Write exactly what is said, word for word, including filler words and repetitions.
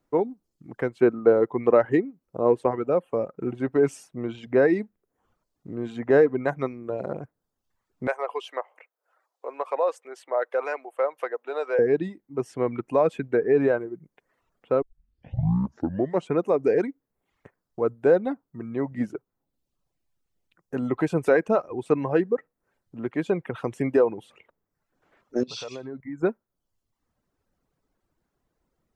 يوم ما كانش ال... كنا رايحين انا وصاحبي ده، فالجي بي اس مش جايب مش جايب ان احنا ن... ان احنا نخش محور. قلنا خلاص نسمع كلامه فاهم، فجاب لنا دائري بس ما بنطلعش الدائري يعني بن- مش عارف. فالمهم عشان نطلع الدائري ودانا من نيو جيزة. اللوكيشن ساعتها وصلنا هايبر، اللوكيشن كان خمسين دقيقة ونوصل. دخلنا ماشي. نيو جيزة،